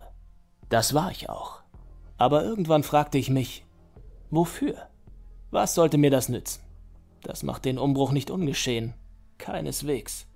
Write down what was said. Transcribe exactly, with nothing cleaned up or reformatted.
Das war ich auch. Aber irgendwann fragte ich mich, wofür? Was sollte mir das nützen? Das macht den Umbruch nicht ungeschehen. Keineswegs.